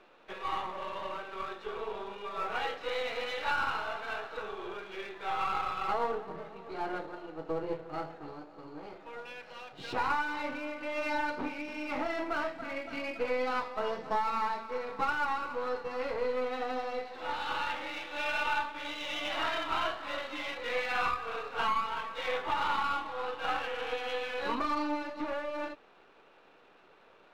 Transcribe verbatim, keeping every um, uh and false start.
और बहुत ही प्यारा बंद बतौर खास तवज्जो में शाहिद अभी है मस्जिद अक़सा के बामुदे शाहिद अभी है मस्जिद अक़सा के बामुदे मौजूद